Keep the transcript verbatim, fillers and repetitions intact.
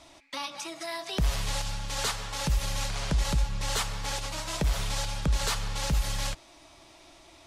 Back to the beat.